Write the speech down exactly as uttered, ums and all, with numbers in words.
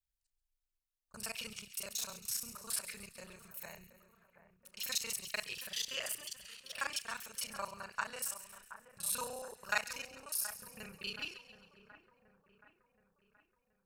Unser Kind liebt jetzt schon, ist ein großer König der Löwen-Fan. Ich verstehe es nicht, ich verstehe es nicht. Ich kann nicht nachvollziehen, warum man alles so breitreten muss mit einem Baby.